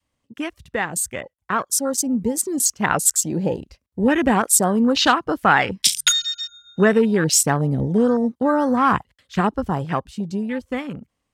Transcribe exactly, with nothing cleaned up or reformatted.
Gift Basket, outsourcing business tasks you hate. What about selling with Shopify? Whether you're selling a little or a lot, Shopify helps you do your thing.